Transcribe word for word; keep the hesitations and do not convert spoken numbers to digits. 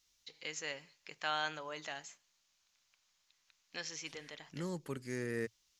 ese que estaba dando vueltas. No sé si te enteraste. No, porque